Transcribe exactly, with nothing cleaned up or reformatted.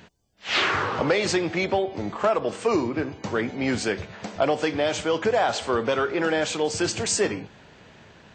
Amazing people, incredible food, and great music. I don't think Nashville could ask for a better international sister city.